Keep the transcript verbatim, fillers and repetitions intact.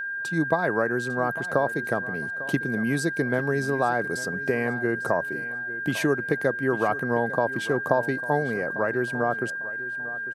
To you by Writers and Rockers Coffee Company, keeping the music and memories alive with some damn good coffee. Be sure to pick up your rock and roll and coffee show coffee only at Writers and Rockers.